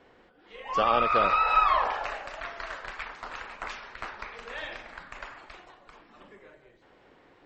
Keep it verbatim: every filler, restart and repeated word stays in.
to Hanukkah.